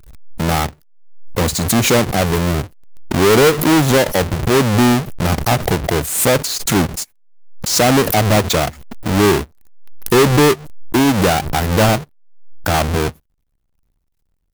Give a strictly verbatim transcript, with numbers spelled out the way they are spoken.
na Constitution Avenue were ụzọ ọpụpụ dị n'akụkụ Fourth Street, Sani Abacha Way. Ebe ị ga-aga ka bụ